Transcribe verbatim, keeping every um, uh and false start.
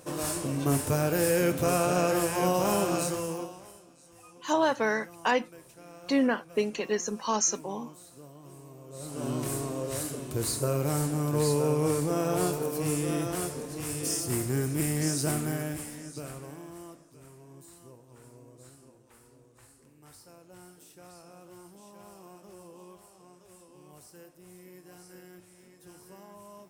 However, I do not think it is impossible. دیدن تو خواب